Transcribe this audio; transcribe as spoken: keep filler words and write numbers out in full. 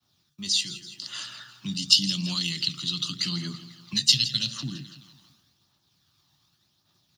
Messieurs, nous dit-il à moi et à quelques autres curieux, n'attirez pas la foule.